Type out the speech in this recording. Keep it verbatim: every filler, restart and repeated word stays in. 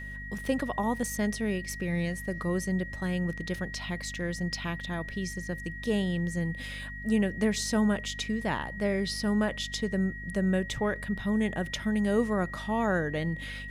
think of all the sensory experience that goes into playing with the different textures and tactile pieces of the games. And, you know, there's so much to that. There's so much to the the motoric component of turning over a card and,